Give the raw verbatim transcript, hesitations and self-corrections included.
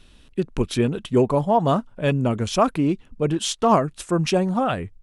It puts in at Yokohama and Nagasaki, but it starts from Shanghai.